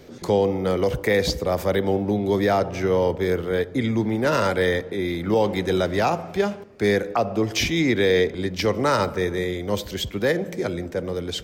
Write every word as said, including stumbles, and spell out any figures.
Con l'orchestra faremo un lungo viaggio per illuminare i luoghi della Via Appia, per addolcire le giornate dei nostri studenti all'interno delle scuole